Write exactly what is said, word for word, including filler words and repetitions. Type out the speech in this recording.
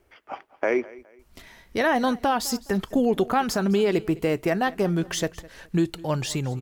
Hei. Ja näin on taas sitten kuultu kansan mielipiteet ja näkemykset. Nyt on sinun